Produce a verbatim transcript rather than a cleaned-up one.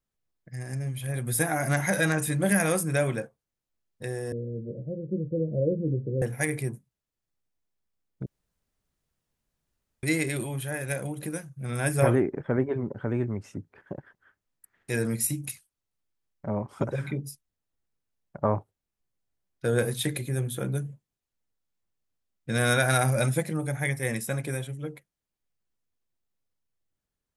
انا مش عارف، بس انا انا ح- انا في دماغي على وزن دوله. آه، حاجه كده كده على وزن البرتغال، حاجه كده. ايه ايه مش عارف، لا اقول كده، انا عايز اعرف. خليج خليج الم... خليج المكسيك. كده المكسيك؟ اه. متاكد؟ اه. طب تشيك كده من السؤال ده. يعني انا لا انا انا فاكر انه كان حاجه تاني، استنى كده اشوف لك.